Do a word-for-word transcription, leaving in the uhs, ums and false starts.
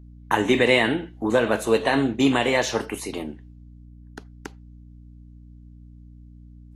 Aldi berean, udal batzuetan bi marea sortu ziren.